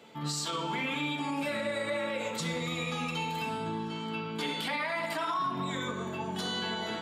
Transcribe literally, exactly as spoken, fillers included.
So engaging, it can't calm you.